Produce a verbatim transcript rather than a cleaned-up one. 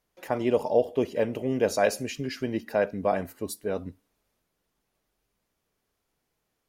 kann jedoch auch durch Änderungen der seismischen Geschwindigkeiten beeinflusst werden.